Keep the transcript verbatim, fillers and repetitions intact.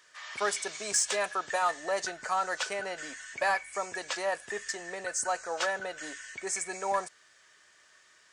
First to be Stanford-bound legend Connor Kennedy, back from the dead, fifteen minutes like a remedy. This is the norm.